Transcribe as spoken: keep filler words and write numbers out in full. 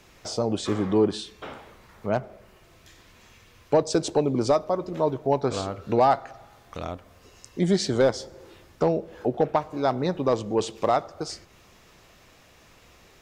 dos servidores, né? Pode ser disponibilizado para o Tribunal de Contas claro. do Acre. Claro. E vice-versa. Então, o compartilhamento das boas práticas